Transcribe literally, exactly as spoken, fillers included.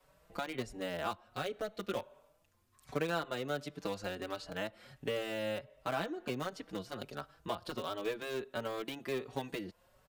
他にですね、あ、iPad Pro。これが、まあ、エムワン チップ搭載で出ましたね。で、あれ、iMac エムワン チップ載せたんだっけな。まあ、ちょっとあの、ウェブ、あの、リンク、ホームページ